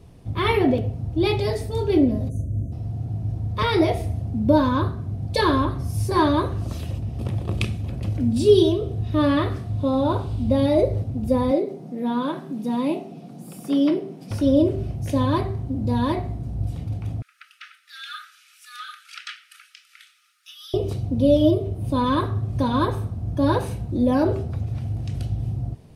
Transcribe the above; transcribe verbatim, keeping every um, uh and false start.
Arabic letters for beginners. Alif, Ba, Ta, Sa, Jim, Ha, Ha, Dal, Zal, Ra, Zai, Sin, Sin, Sad, Dad, Gain, Fa, Kaf, Kaf, Lam,